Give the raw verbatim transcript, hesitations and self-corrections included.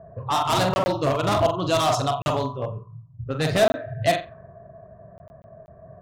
আলেমরা বলতে হবে না, অন্য যারা আছেন আপনারা বলতে হবে। তো দেখেন এক